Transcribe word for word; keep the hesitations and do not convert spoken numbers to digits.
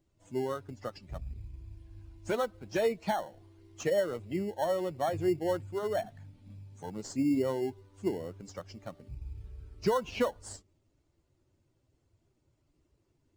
Fluor Construction Company. Philip J. Carroll, Chair of New Oil Advisory Board for Iraq, former C E O, Fluor Construction Company. George Schultz,